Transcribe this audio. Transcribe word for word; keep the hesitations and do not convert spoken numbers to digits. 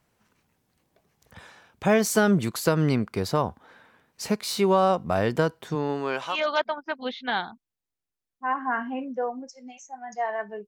팔삼육삼님께서 색시와 말다툼을 하고 योगा तुमसे पूछना हाँ हाँ हिंट दो मुझे नहीं समझ आ रहा बिल्कुल